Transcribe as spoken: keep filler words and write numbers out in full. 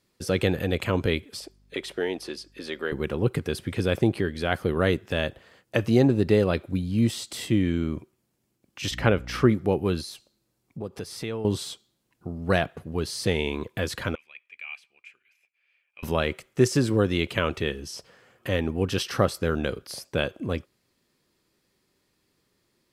It's like an, an account-based experience is, is a great way to look at this, because I think you're exactly right that at the end of the day, like we used to just kind of treat what was, what the sales rep was saying as kind of like the gospel truth of like, this is where the account is, and we'll just trust their notes that like,